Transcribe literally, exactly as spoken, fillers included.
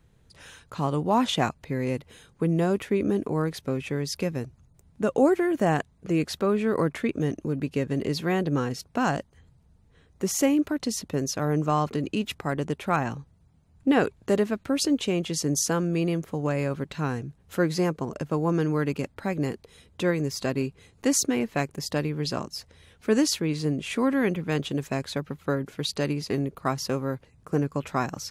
called a washout period, when no treatment or exposure is given. The order that the exposure or treatment would be given is randomized, but the same participants are involved in each part of the trial. Note that if a person changes in some meaningful way over time, for example, if a woman were to get pregnant during the study, this may affect the study results. For this reason, shorter intervention effects are preferred for studies in crossover clinical trials.